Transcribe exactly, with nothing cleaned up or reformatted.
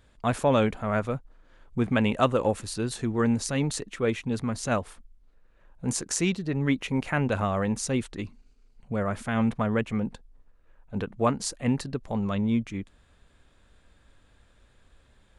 I followed, however, with many other officers who were in the same situation as myself, and succeeded in reaching Kandahar in safety, where I found my regiment, and at once entered upon my new duty.